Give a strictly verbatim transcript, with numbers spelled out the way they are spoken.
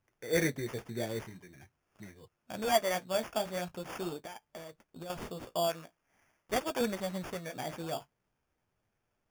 erityisesti tämä esiintyminen? Niin mä mietin, että voisiko se johtua siitä, että joskus on joku ihmisen sen synnynnäisiä jo.